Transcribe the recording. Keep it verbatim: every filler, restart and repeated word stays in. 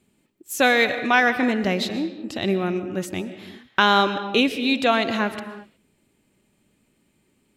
So my recommendation to anyone listening, um, if you don't have